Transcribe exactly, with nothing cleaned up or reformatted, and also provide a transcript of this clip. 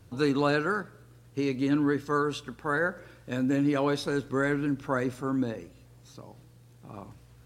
the letter, he again refers to prayer, and then he always says, brethren, pray for me. So uh,